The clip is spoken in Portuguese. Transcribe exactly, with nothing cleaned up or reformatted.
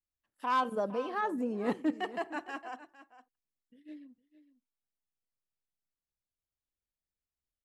Rasa, bem Rasa, bem rasinha. rasinha.